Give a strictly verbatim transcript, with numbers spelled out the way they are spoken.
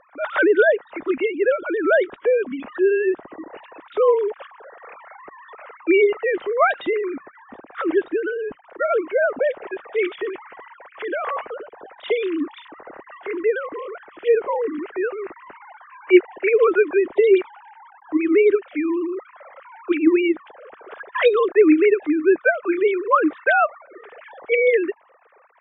So, we just watching. I'm just gonna probably drive back to the station and um, change, and then um, get home, you feel me? It, it was a good day. We made a few, we, we, I ain't gonna say we made a few good stops, we made one stop, and